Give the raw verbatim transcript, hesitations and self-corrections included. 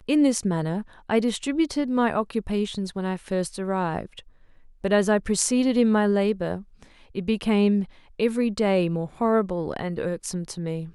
In this manner, I distributed my occupations when I first arrived, but as I proceeded in my labour, it became every day more horrible and irksome to me.